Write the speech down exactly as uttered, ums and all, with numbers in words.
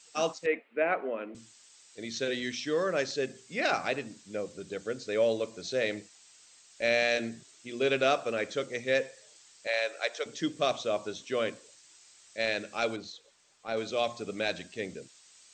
I'll take that one. And he said, are you sure? And I said, yeah, I didn't know the difference. They all looked the same. And he lit it up and I took a hit and I took two puffs off this joint and I was, I was off to the Magic Kingdom.